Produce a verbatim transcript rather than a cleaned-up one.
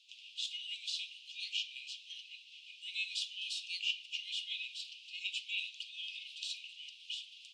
scoring the simple collection is important, and bringing a small selection of choice readings to each meeting to allow them to center members.